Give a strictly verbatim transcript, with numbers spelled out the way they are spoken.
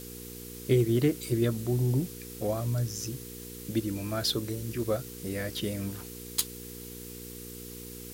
Ebire ebya bbululu ow'amazzi biri mu maaso g'enjuba eya kyenvu.